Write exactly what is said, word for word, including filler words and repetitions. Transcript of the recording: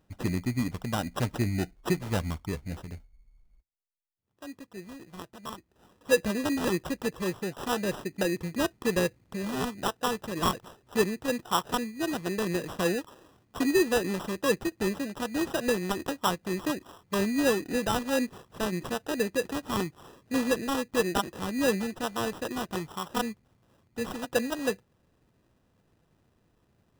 Chuyển đến quý vị và các bạn trong chuyên mục Chiếc gà mặc Việt ngay sau đây. Vâng, thưa quý vị và các bạn, hệ thống ngân hàng chưa kịp hồi phục sau đợt dịch bệnh thứ nhất thì đợt thứ hai đã quay trở lại, khiến thêm khó khăn nhất là vấn đề nợ xấu. Chính vì vậy, một số tổ chức tín dụng cho biết sẽ đẩy mạnh các gói tín dụng với nhiều ưu đãi hơn dành cho các đối tượng khách hàng. Nhưng hiện nay tiền đọng khá nhiều nhưng cho vay sẽ là thành khó khăn. Tiến sĩ Tấn Văn Lịch